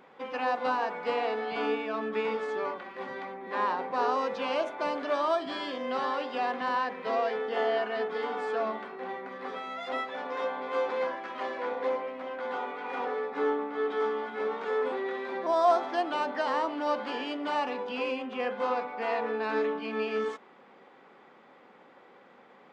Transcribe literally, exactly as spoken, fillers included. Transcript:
Τραβατέλειον πίσω, να πάω και στα Ανδρογίνο για να το χαιρετήσω. Πότε να κάνω την αρκή και πότε να αρκινήσω.